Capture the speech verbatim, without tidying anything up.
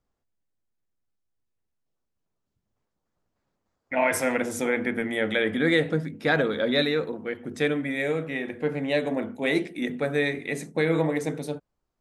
No, eso me parece súper entretenido, claro. Y creo que después, claro, había leído o escuché en un video que después venía como el Quake y después de ese juego como que se empezó